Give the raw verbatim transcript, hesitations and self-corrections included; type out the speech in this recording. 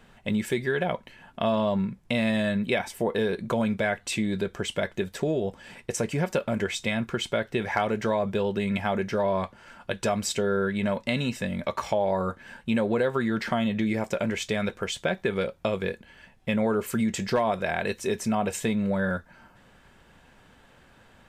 and you figure it out. Um, and yes, for uh, going back to the perspective tool, it's like you have to understand perspective, how to draw a building, how to draw a dumpster, you know, anything, a car, you know, whatever you're trying to do, you have to understand the perspective of it in order for you to draw that. It's, it's not a thing where